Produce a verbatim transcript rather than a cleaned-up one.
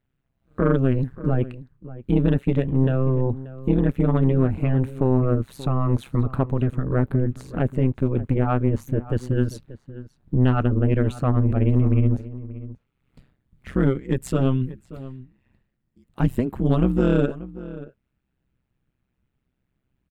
early, like even if you didn't know, even if you only knew a handful of songs from a couple different records, I think it would be obvious that this is not a later song by any means. True. It's um. I think one of the